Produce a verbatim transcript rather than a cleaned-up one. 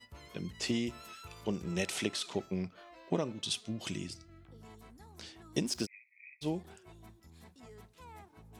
im Tee und Netflix gucken oder ein gutes Buch lesen. Insgesamt so